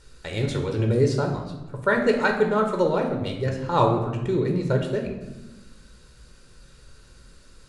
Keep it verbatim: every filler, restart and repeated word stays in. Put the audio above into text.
My answer was an amazed silence, for frankly I could not for the life of me guess how we were to do any such thing.